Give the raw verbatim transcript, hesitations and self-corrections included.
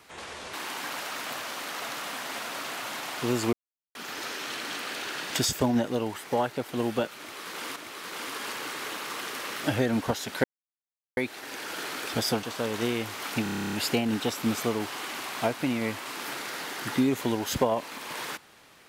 This is where just film that little spiker for a little bit. I heard him across the creek, so sort of just over there. He was standing just in this little open area. Beautiful little spot.